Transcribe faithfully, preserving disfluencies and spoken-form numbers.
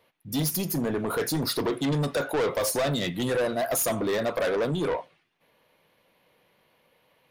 Действительно ли мы хотим, чтобы именно такое послание Генеральная Ассамблея направила миру?